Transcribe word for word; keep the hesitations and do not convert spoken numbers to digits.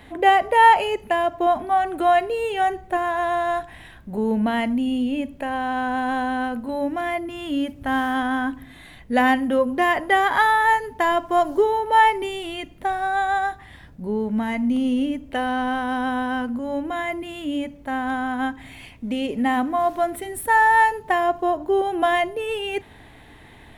Dadaita pongon gonionta, gumanita, gumanita. Landuk dadaan tapok gumanita, gumanita, gumanita. Di namo pon sinsan tapok gumanita.